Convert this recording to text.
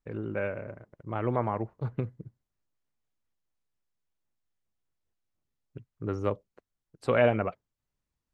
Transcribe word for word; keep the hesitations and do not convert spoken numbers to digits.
المعلومة معروفة. بالظبط. سؤال انا بقى.